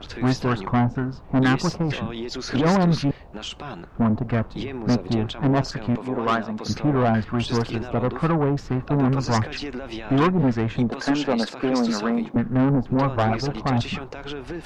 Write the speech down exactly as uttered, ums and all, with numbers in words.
resource classes, and applications. The O M G one to get to, make use, and execute utilizing computerized resources that are put away safely on the blockchain. The organization depends on a scaling arrangement known as more viable classes.